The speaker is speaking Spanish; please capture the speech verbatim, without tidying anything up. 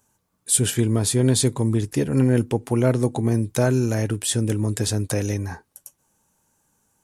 Sus filmaciones se convirtieron en el popular documental La erupción del Monte Santa Elena.